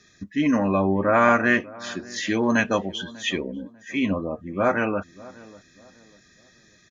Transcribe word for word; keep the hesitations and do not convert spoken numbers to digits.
Continuo a lavorare sezione dopo sezione, fino ad arrivare alla fine.